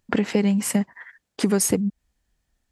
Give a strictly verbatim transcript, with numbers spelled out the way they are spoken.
preferência que você